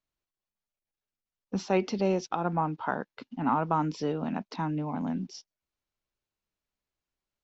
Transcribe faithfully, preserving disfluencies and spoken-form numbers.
The site today is Audubon Park and Audubon Zoo in uptown New Orleans.